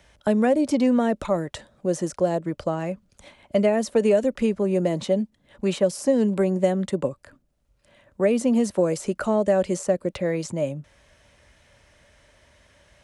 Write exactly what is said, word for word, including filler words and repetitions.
"I'm ready to do my part," was his glad reply. "And as for the other people you mention, we shall soon bring them to book." Raising his voice, he called out his secretary's name.